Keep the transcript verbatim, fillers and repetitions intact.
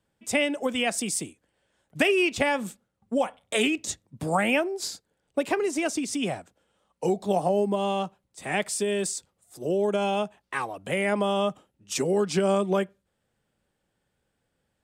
ten or the S E C. They each have, what, eight brands? Like, how many does the S E C have? Oklahoma, Texas, Florida, Alabama, Georgia. Like,